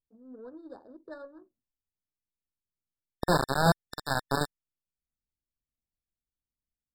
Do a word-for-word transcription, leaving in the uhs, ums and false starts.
cũng muốn như vậy hết trơn á.